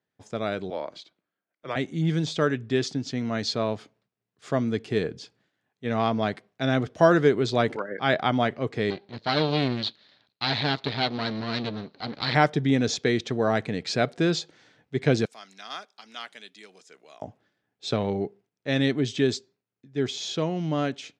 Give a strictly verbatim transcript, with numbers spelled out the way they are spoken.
that I had lost. And I even started distancing myself from the kids. You know, I'm like, and I was part of it was like, right. I, I'm like, okay, if I lose, I have to have my mind in, I have to be in a space to where I can accept this, because if I'm not, I'm not going to deal with it well. So, and it was just, there's so much